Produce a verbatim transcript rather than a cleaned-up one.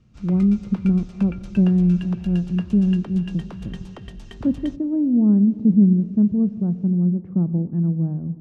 One could not help staring at her and feeling interested, particularly one to whom the simplest lesson was a trouble and a woe.